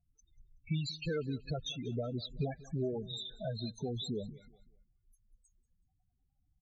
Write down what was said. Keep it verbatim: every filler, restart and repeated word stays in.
He's terribly touchy about his black wards, as he calls them.